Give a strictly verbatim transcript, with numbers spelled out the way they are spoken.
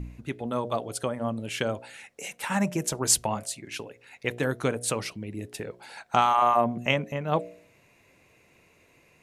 people know about what's going on in the show, it kind of gets a response usually if they're good at social media too. Um, and and I'll